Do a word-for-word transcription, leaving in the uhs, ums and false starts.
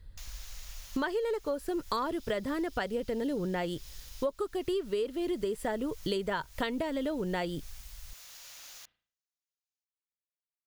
మహిళల కోసం ఆరు ప్రధాన పర్యటనలు ఉన్నాయి, ఒక్కొక్కటి వేర్వేరు దేశాలు లేదా ఖండాలలో ఉన్నాయి.